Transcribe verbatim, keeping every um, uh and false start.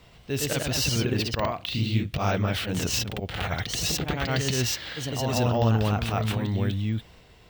This episode is brought to you by my friends at Simple Practice. Simple Practice is an all-in-one platform where you